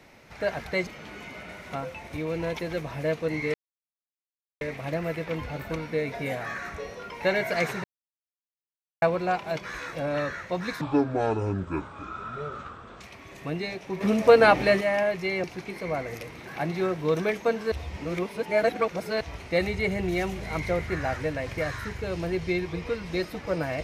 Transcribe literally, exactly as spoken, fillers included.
तर आत्ताच्या हां इवन त्याचं भाड्या पण दे भाड्यामध्ये पण भरपूर ते हे आहे. तरच ॲक्सिडेंट ड्रायव्हरला पब्लिक मारहाण करते. म्हणजे कुठून पण आपल्या ज्या जे चुकीचं व्हायला लागलं आणि जे गव्हर्नमेंट पण त्यांनी जे हे नियम आमच्यावरती लागलेला आहे ते अचूक म्हणजे बे बिलकुल बेचूक पण आहे.